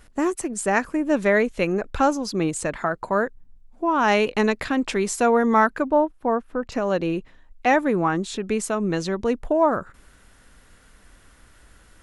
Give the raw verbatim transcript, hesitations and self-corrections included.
That's exactly the very thing that puzzles me, said Harcourt. Why, in a country so remarkable for fertility, everyone should be so miserably poor.